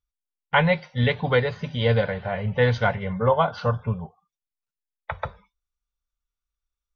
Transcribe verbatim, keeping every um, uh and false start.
Anek leku bereziki eder eta interesgarrien bloga sortu du.